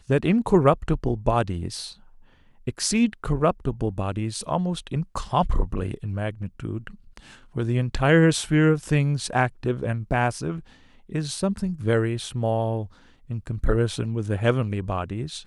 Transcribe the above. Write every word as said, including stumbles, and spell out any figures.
that incorruptible bodies exceed corruptible bodies almost incomparably in magnitude, for the entire sphere of things, active and passive, is something very small in comparison with the heavenly bodies.